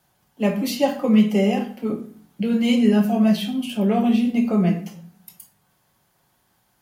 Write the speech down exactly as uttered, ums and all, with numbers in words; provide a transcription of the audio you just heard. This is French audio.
La poussière cométaire peut donner des informations sur l'origine des comètes.